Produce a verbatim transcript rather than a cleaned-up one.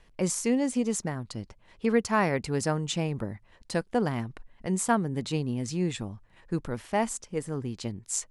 As soon as he dismounted, he retired to his own chamber, took the lamp, and summoned the genie as usual, who professed his allegiance.